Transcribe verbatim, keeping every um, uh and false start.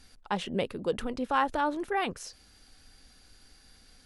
I should make a good twenty-five thousand francs.